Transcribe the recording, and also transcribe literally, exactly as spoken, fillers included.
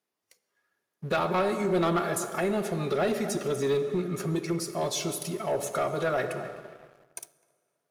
Dabei übernahm er als einer von drei Vizepräsidenten im Vermittlungsausschuss die Aufgabe der Leitung.